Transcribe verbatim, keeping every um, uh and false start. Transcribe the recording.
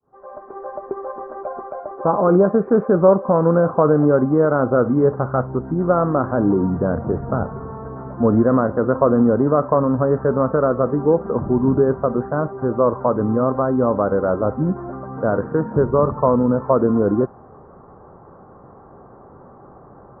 فعالیت شش هزار کانون خادمیاری رضوی تخصصی و محله‌ای در کشور. مدیر مرکز خادمیاری و کانون‌های خدمات رضوی گفت حدود صد و شصت هزار خادمیار و یاور رضوی در شش هزار کانون خادمیاری